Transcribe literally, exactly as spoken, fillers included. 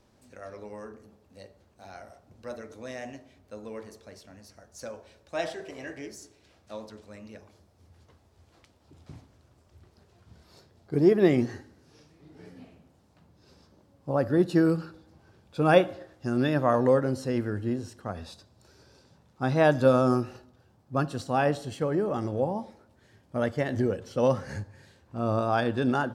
that our Lord, that uh, Brother Glenn, the Lord has placed on his heart. So, pleasure to introduce Elder Glenn Gill. Good evening. Well, I greet you tonight in the name of our Lord and Savior, Jesus Christ. I had uh, a bunch of slides to show you on the wall, but I can't do it. So uh, I did not